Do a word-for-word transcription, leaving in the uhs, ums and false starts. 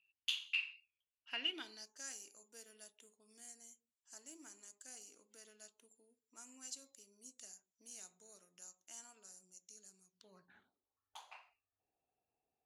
Halima Nakai obedo latuko mene. Halima Nakai obedo latuko ma ngweco pi mita mia aboro dok en oloyo midila mapol.